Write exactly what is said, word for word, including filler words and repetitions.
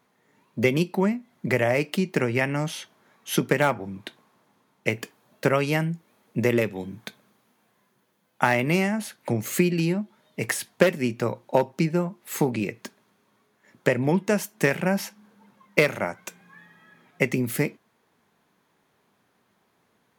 Denique Graeci Troianos superabunt, et Troian delebunt. Aeneas cum filio experdito oppido fugiet, per multas terras errat, et infe